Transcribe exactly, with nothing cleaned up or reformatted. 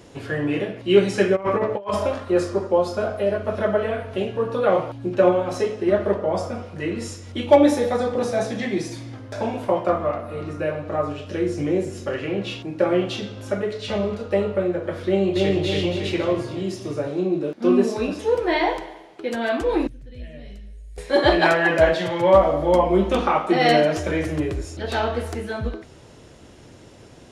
enfermeira, e eu recebi uma proposta, e essa proposta era para trabalhar em Portugal. Então eu aceitei a proposta deles e comecei a fazer o processo de visto. Como faltava, eles deram um prazo de três meses pra gente, então a gente sabia que tinha muito tempo ainda pra frente, a gente tinha que tirar os vistos ainda. Todo muito, esse... né? Que não é muito, três é. meses. Na verdade voa, voa muito rápido, é. né, os três meses. Eu tava pesquisando